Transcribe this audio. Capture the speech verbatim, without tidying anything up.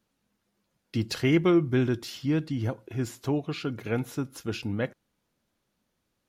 Die Trebel bildet hier die historische Grenze zwischen Mexiko